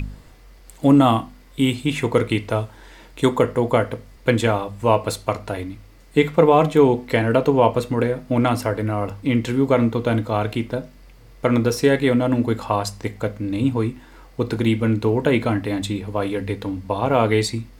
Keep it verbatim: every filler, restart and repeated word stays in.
ਉਹਨਾਂ ਇਹੀ ਸ਼ੁਕਰ ਕੀਤਾ ਕਿ ਉਹ ਘੱਟੋ ਘੱਟ ਪੰਜਾਬ ਵਾਪਸ ਪਰਤ ਆਏ ਨੇ। ਇੱਕ ਪਰਿਵਾਰ ਜੋ ਕੈਨੇਡਾ ਤੋਂ ਵਾਪਸ ਮੁੜਿਆ, ਉਹਨਾਂ ਸਾਡੇ ਨਾਲ ਇੰਟਰਵਿਊ ਕਰਨ ਤੋਂ ਤਾਂ ਇਨਕਾਰ ਕੀਤਾ, ਪਰ ਉਹਨਾਂ ਦੱਸਿਆ ਕਿ ਉਹਨਾਂ ਨੂੰ ਕੋਈ ਖਾਸ ਦਿੱਕਤ ਨਹੀਂ ਹੋਈ। ਉਹ ਤਕਰੀਬਨ ਦੋ ਢਾਈ ਘੰਟਿਆਂ 'ਚ ਹੀ ਹਵਾਈ ਅੱਡੇ ਤੋਂ ਬਾਹਰ ਆ ਗਏ ਸੀ